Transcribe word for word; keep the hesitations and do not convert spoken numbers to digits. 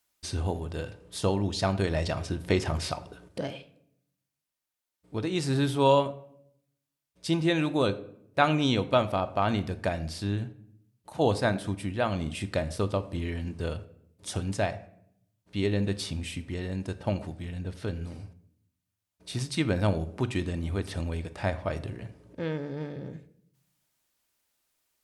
时候我的收入相对来讲是非常少的。对，我的意思是说，今天如果当你有办法把你的感知扩散出去，让你去感受到别人的存在，别人的情绪，别人的痛苦，别人的愤怒，其实基本上我不觉得你会成为一个太坏的人。嗯嗯。